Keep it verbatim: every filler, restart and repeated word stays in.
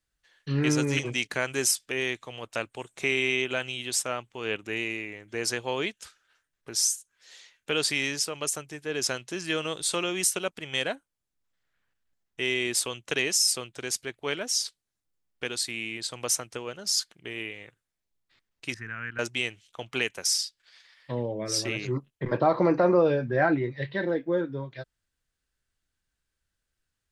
Esas te Mm, indican des- eh, como tal por qué el anillo estaba en poder de, de ese hobbit. Pues, pero sí son bastante interesantes. Yo no solo he visto la primera, eh, son tres, son tres precuelas, pero sí son bastante buenas. Eh, quisiera verlas bien, completas. oh, vale, vale. Sí. Y, y me estabas comentando de, de Alien. Es que recuerdo que